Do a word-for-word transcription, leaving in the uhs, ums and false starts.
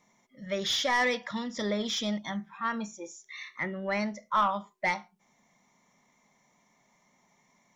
They shouted consolation and promises and went off back